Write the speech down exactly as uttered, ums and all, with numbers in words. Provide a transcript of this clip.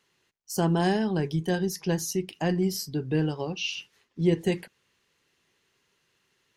Sa mère, la guitariste classique Alice de Belleroche, y était